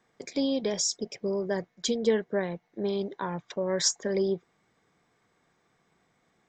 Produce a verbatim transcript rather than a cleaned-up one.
Utterly despicable that gingerbread men are forced to live.